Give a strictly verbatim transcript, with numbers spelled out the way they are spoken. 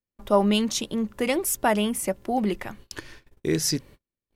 atualmente em transparência pública? Esse